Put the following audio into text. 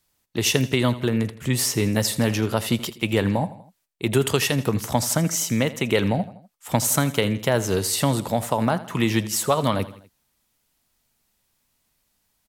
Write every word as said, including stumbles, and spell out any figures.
Les chaînes payantes Planète Plus et National Geographic également. Et d'autres chaînes comme France cinq s'y mettent également. France cinq a une case Science grand format tous les jeudis soirs dans la